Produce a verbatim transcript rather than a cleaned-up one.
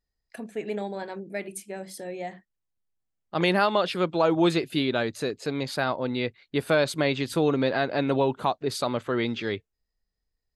completely normal and I'm ready to go. So yeah. I mean, how much of a blow was it for you though to to miss out on your your first major tournament and, and the World Cup this summer through injury?